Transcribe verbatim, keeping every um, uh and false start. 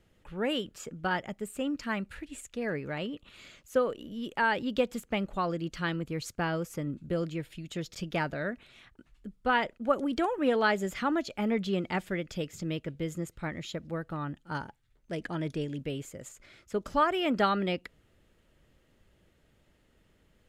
great, but at the same time, pretty scary, right? So uh, you get to spend quality time with your spouse and build your futures together. But what we don't realize is how much energy and effort it takes to make a business partnership work on, uh, like on a daily basis. So Claudia and Dominic